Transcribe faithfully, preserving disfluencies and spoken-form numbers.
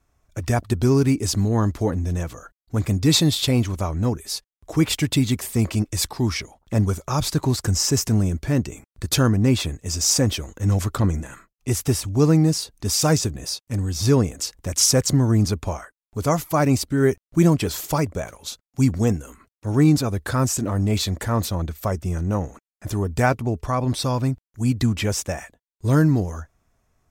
Adaptability is more important than ever. When conditions change without notice, quick strategic thinking is crucial. And with obstacles consistently impending, determination is essential in overcoming them. It's this willingness, decisiveness, and resilience that sets Marines apart. With our fighting spirit, we don't just fight battles, we win them. Marines are the constant our nation counts on to fight the unknown. And through adaptable problem solving, we do just that. Learn more